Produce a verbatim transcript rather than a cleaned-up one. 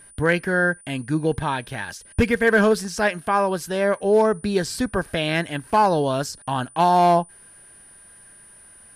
Breaker, and Google Podcasts. Pick your favorite hosting site and follow us there, or be a super fan and follow us on all